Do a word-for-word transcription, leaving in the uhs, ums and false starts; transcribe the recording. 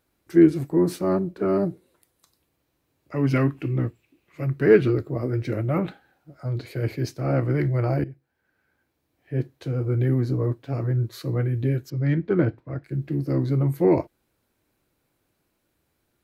trees, of course, and uh, I was out on the front page of the Carmarthen Journal, and everything when I hit uh, the news about having so many dates on the internet back in two thousand four.